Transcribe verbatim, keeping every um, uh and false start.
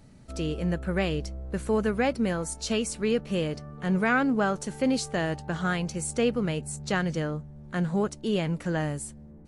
in the parade, before the Red Mills chase reappeared, and ran well to finish third behind his stablemates Janadil and Haut en Couleurs.